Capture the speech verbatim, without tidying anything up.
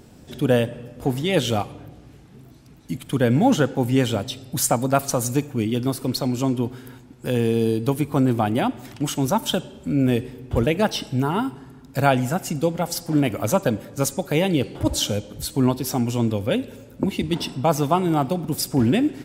które powierza i które może powierzać ustawodawca zwykły jednostkom samorządu do wykonywania, muszą zawsze polegać na realizacji dobra wspólnego. A zatem zaspokajanie potrzeb wspólnoty samorządowej musi być bazowane na dobru wspólnym